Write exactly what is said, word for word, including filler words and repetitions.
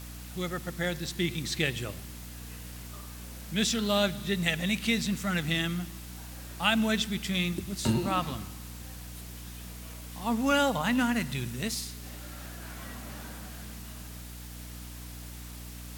whoever prepared the speaking schedule. Mister Love didn't have any kids in front of him. I'm wedged between, what's the problem? Oh, well, I know how to do this.